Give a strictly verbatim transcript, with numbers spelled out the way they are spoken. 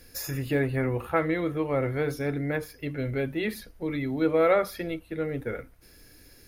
Assedger gar uxxam-iw d uɣerbaz Almas Ibn Badis ur yewwiḍ ara sin ikilumitren.